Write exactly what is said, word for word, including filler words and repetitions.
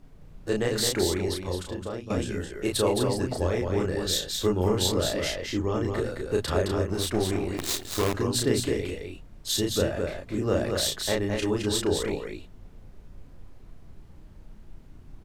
The next story is posted by user. It's always the quiet one S for more slash erotica. The title of the story is Drunken Steak. Sit back, relax, and enjoy the story.